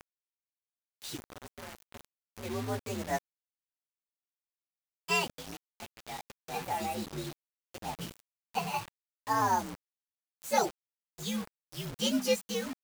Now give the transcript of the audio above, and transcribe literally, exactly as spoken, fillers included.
Um, so, you, you didn't just do